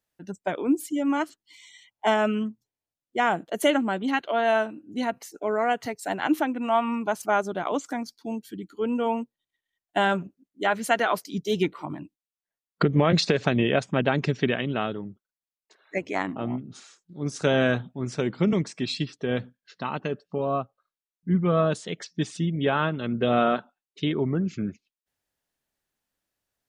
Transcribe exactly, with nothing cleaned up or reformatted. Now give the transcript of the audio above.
das bei uns hier macht. Ähm, ja, erzähl doch mal, wie hat euer, wie hat Aurora Tech seinen Anfang genommen? Was war so der Ausgangspunkt für die Gründung? Ähm, ja, wie seid ihr auf die Idee gekommen? Guten Morgen, Stefanie. Erstmal danke für die Einladung. Sehr gerne. Ähm, unsere, unsere Gründungsgeschichte startet vor über sechs bis sieben Jahren an der T U München.